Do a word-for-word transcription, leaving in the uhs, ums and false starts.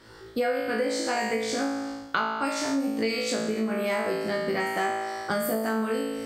यावेळी प्रदेश कार्याध्यक्ष आप्पाशा म्हेत्रे, शब्बीर मणियार, वैजनाथ बिराजदार, अन्सता मुळी,